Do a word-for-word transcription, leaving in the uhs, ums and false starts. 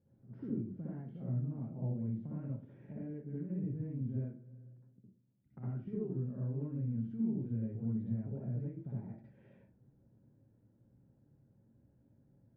true. Facts are not always final. And there are many things that our children are learning in school today, for example, as a fact.